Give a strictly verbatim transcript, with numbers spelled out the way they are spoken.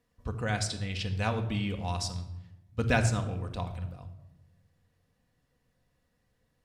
procrastination, that would be awesome. But that's not what we're talking about.